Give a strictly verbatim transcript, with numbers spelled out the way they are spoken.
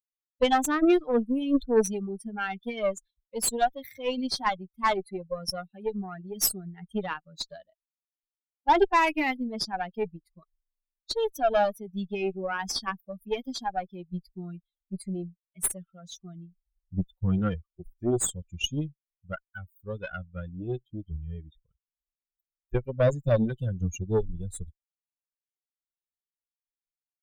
به نظر میاد الگوی این توزیع متمرکز به صورت خیلی شدیدتری توی بازارهای مالی سنتی رواج داره. ولی برگردیم به شبکه بیت کوین. چه اطلاعات دیگه‌ای رو از شفافیت شبکه بیت کوین میتونیم استخراج کنیم؟ بیت کوین‌های خفته ساتوشی و افراد اولیه توی دنیای بیت کوین. طبق بعضی تحلیل‌ها که انجام شده میگن